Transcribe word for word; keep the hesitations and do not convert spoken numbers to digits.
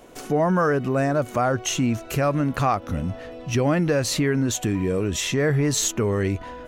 Former Atlanta Fire Chief Kelvin Cochran joined us here in the studio to share his story